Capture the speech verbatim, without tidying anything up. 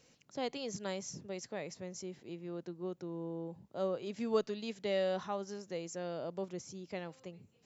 So I think it's nice, but it's quite expensive if you were to go to uh if you were to live the houses that is uh above the sea kind of thing.